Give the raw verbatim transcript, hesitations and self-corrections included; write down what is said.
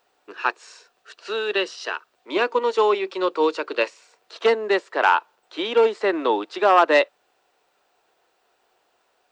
発普通列車都城行きの到着です。危険ですから黄色い線の内側で